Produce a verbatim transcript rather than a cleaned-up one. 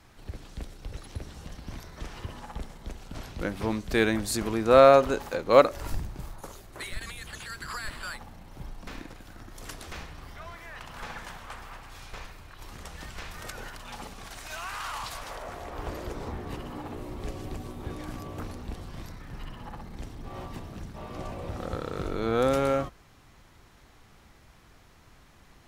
Bem, vou meter a invisibilidade agora.